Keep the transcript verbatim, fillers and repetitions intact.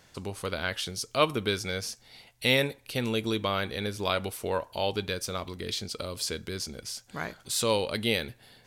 for the actions of the business and can legally bind and is liable for all the debts and obligations of said business. Right. So again,